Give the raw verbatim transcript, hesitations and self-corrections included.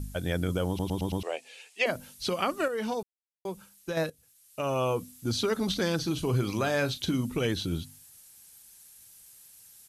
I knew that was, was, was right. Yeah. So I'm very hopeful that uh, the circumstances for his last two places